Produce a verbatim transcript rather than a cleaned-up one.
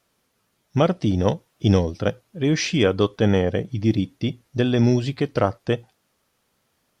Martino, inoltre, riuscì ad ottenere i diritti delle musiche tratte